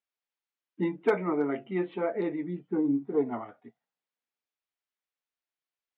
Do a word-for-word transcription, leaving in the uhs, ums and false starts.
L'interno della chiesa è diviso in tre navate.